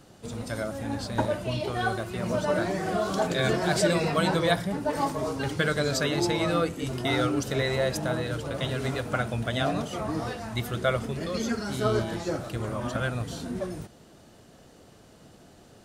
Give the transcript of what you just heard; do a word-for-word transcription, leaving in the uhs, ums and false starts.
He hecho muchas grabaciones eh, juntos de lo que hacíamos. Eh, ha sido un bonito viaje, espero que os hayáis seguido y que os guste la idea esta de los pequeños vídeos para acompañarnos, disfrutarlos juntos y que volvamos a vernos.